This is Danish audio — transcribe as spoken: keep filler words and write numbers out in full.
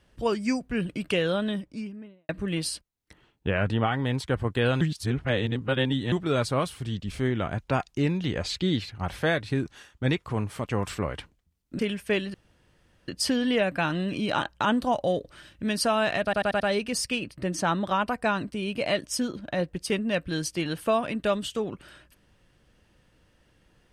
brød jubel i gaderne i Minneapolis. Ja, de mange mennesker på gaderne viste tilbage, hvordan I jublede altså også, fordi de føler, at der endelig er sket retfærdighed, men ikke kun for George Floyd. Tilfælde tidligere gange i andre år, men så er der, der, der ikke sket den samme rettergang. Det er ikke altid, at betjentene er blevet stillet for en domstol.